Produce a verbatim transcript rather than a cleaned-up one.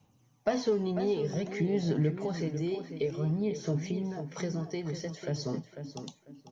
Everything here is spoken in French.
Pasolini récuse le procédé et renie son film présenté de cette façon.